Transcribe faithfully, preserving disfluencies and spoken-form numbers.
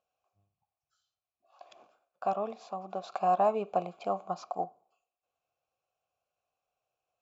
король саудовской аравии полетел в москву